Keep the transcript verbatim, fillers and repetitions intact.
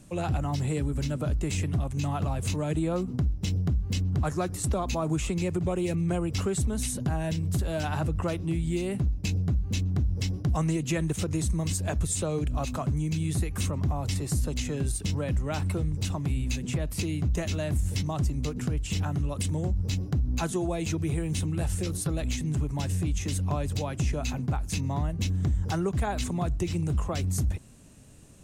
And I'm here with another edition of Nightlife Radio. I'd like to start by wishing everybody a Merry Christmas and uh, have a great New Year. On the agenda for this month's episode, I've got new music from artists such as Red Rackham, Tommy Vercetti, Detlef, Martin Buttrich and lots more. As always, you'll be hearing some left field selections with my features Eyes Wide Shut and Back to Mine. And look out for my Digging the Crates